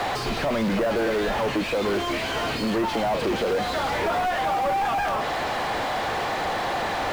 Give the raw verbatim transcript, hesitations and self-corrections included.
coming together to help each other and reaching out to each other.